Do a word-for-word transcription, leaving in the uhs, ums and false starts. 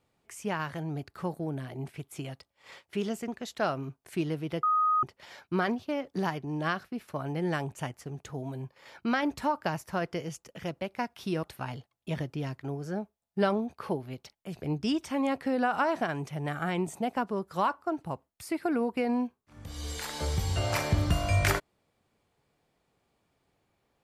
sechs Jahren mit Corona infiziert. Viele sind gestorben, viele wieder manche leiden nach wie vor an den Langzeitsymptomen. Mein Talkgast heute ist Rebecca Kiottweil. Ihre Diagnose? Long-Covid. Ich bin die Tanja Köhler, eure Antenne eins, Neckarburg Rock- und Pop-Psychologin.